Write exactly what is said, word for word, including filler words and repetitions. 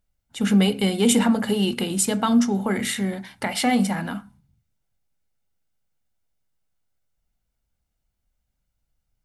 就是没呃，也许他们可以给一些帮助，或者是改善一下呢？